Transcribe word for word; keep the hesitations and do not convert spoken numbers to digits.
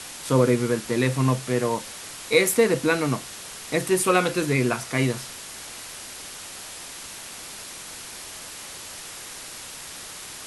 sobrevive el teléfono, pero este de plano no. Este solamente es de las caídas.